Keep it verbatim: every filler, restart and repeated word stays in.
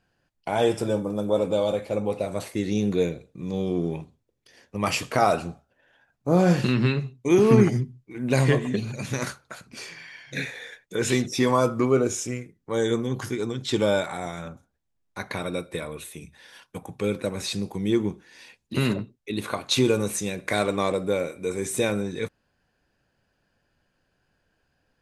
Ah, eu tô lembrando agora da hora que ela botava a seringa no, no machucado. Ai, Uhum. ui, dava... Eu sentia uma dor assim, mas eu não consegui, eu não tiro a, a, a cara da tela, assim. Meu companheiro tava assistindo comigo, ele ficava, Hum. ele ficava tirando assim a cara na hora da, dessas cenas.